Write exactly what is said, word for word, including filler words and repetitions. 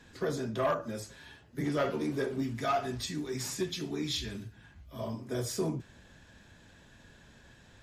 present darkness, because I believe that we've gotten into a situation um, that's so